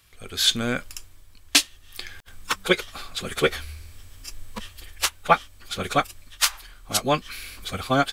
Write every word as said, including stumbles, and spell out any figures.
Load a snare. Click, slowly click. Clap, slowly clap. Hi-hat one, slowly hi-hat.